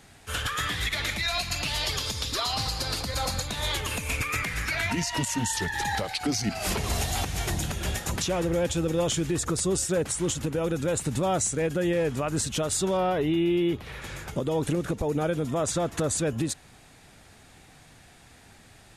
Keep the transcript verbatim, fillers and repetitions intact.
Disko susret tačka zip. Ćao, dobro večer, dobrodošli u Disko susret. Slušate Beograd dvesta dva, sreda je dvadeset časova i od ovog trenutka pa u naredna dva sata sve disko